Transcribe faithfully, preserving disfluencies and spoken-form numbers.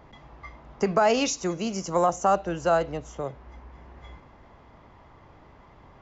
Ты боишься увидеть волосатую задницу.